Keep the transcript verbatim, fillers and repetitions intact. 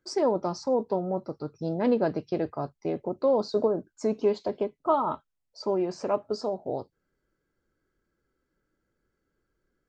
個性を出そうと思った時に何ができるかっていうことをすごい追求した結果、そういうスラップ奏法